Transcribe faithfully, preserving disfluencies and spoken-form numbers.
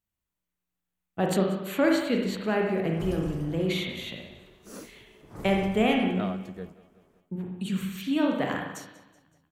Right, so first you describe your ideal relationship, and then Oh, it's a good. you feel that